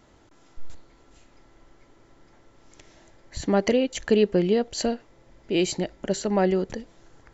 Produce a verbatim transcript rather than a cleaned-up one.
смотреть клипы лепса песня про самолеты